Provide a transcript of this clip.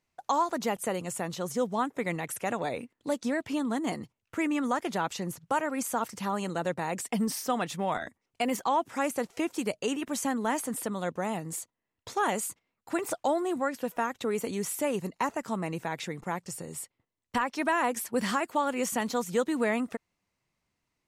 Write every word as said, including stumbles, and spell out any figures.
All the jet-setting essentials you'll want for your next getaway, like European linen, premium luggage options, buttery soft Italian leather bags, and so much more. And is all priced at fifty to eighty percent less than similar brands. Plus, Quince only works with factories that use safe and ethical manufacturing practices. Pack your bags with high-quality essentials you'll be wearing for